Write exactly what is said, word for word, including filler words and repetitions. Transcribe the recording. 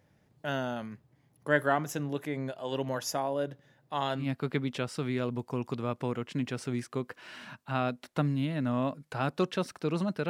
Um, Greg Robinson looking a little more solid on... Ako keby časový, alebo koľko, dva a pol ročný časový skok. A to tam nie je, no. Táto časť, ktorú sme teraz